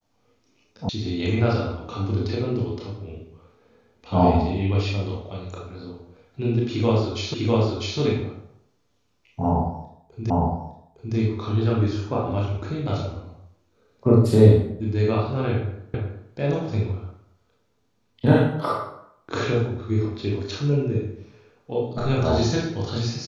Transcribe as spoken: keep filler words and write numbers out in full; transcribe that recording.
이제 예민하잖아. 간부들 퇴근도 못하고 밤에 어. 이제 일과 시간도 없고 하니까. 그래서 했는데 비가 와서 취소, 비가 와서 취소된 거야. 어. 근데 어. 근데 이거 관리장비 수가 안 맞으면 큰일 나잖아. 그렇지. 근데 내가 하나를 빼놓고 된 거야. 예? 그래갖고 그게 갑자기 막 찼는데 어 그냥 다시 세, 어 다시 세,